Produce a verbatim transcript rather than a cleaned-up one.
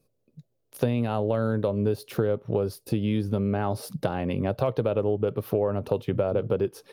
thing I learned on this trip was to use the mouse dining. I talked about it a little bit before and I told you about it, but it's